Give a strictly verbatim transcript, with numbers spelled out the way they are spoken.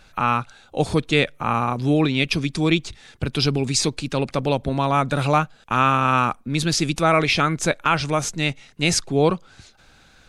a ochote a vôli niečo vytvoriť, pretože bol vysoký, tá lopta bola pomalá, drhla a my sme si vytvárali šance až vlastne neskôr.